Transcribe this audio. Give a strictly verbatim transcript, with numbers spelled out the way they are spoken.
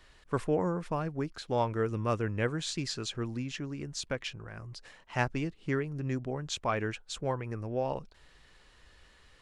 For four or five weeks longer, the mother never ceases her leisurely inspection rounds, happy at hearing the newborn spiders swarming in the wallet.